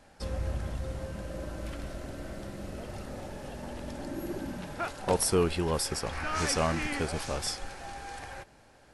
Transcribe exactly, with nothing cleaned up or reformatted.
Also, he lost his arm, his arm because of us.